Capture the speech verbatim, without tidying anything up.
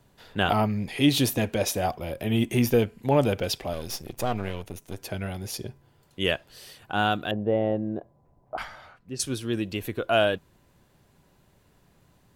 No. Um, he's just their best outlet, and he, he's their one of their best players. It's unreal, the, the turnaround this year. Yeah. Um, and then uh, this was really difficult. Uh,